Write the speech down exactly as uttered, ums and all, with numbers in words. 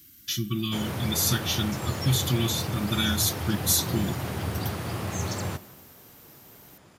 below in the section Apostolos Andreas Greek School.